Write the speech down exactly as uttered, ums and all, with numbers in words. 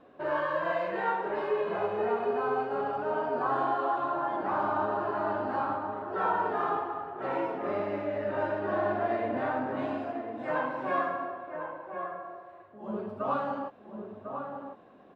Und wann